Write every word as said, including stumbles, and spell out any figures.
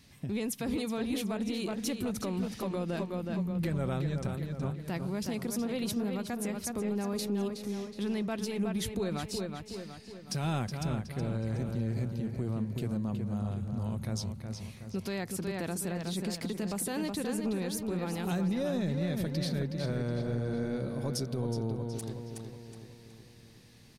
Więc pewnie Więc wolisz pewnie bardziej, bardziej cieplutką, cieplutką pogodę. pogodę. Generalnie tak. Tak, tak właśnie jak rozmawialiśmy na wakacjach, wspominałeś mi, że najbardziej lubisz pływać. Tak, tak. Chętnie, chętnie pływam, kiedy mam no, okazję. No to jak sobie teraz radzisz? Jakieś kryte baseny, czy rezygnujesz z pływania? A nie, nie, faktycznie chodzę do...